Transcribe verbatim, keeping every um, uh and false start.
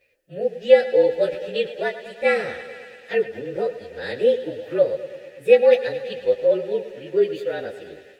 মুখ দিয়া ঔষধখিনিৰ সোৱাদ তিতা আৰু গোন্ধ ইমানেই উগ্ৰ যে মই আনকি বটলবোৰ খুলিবই বিচৰা নাছিলোঁ।